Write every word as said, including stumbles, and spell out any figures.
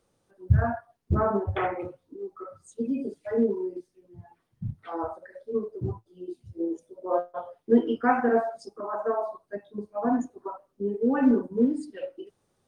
Да? Главное там, ну, как следите своими мыслями, а, за какими-то вот действиями, чтобы... Ну и каждый раз сопровождалось вот такими словами, чтобы невольно в мыслях